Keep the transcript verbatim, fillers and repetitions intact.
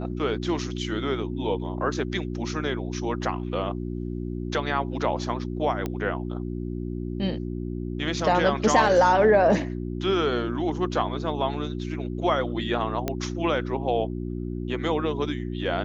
对，就是绝对的恶嘛，而且并不是那种说长得张牙舞爪像是怪物这样的。嗯，因为像这样长得不像狼人。对，如果说长得像狼人这种怪物一样，然后出来之后也没有任何的语言。